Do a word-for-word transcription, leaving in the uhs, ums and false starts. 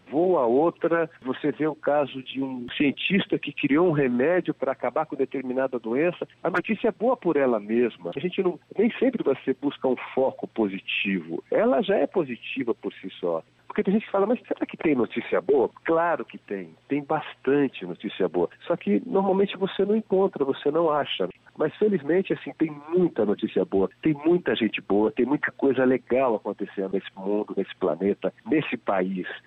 Ou a outra, você vê o caso de um cientista que criou um remédio para acabar com determinada doença. A notícia é boa por ela mesma. A gente não, nem sempre você busca um foco positivo. Ela já é positiva por si só. Porque tem gente que fala, mas será que tem notícia boa? Claro que tem. Tem bastante notícia boa. Só que normalmente você não encontra, você não acha. Mas felizmente, assim, tem muita notícia boa, tem muita gente boa, tem muita coisa legal acontecendo nesse mundo, nesse planeta, nesse país.